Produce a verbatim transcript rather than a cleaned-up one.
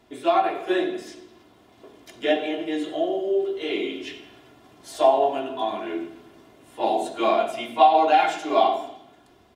Exotic things. Yet in his old age, Solomon honored false gods. He followed Ashtaroth,